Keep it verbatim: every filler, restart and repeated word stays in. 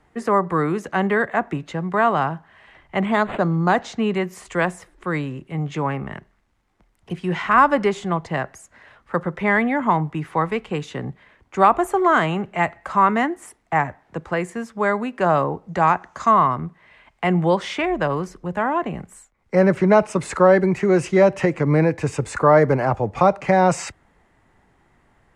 or brews under a beach umbrella and have some much-needed stress-free enjoyment. If you have additional tips for preparing your home before vacation, drop us a line at comments at the places where we go dot com and we'll share those with our audience. And if you're not subscribing to us yet, take a minute to subscribe in Apple Podcasts,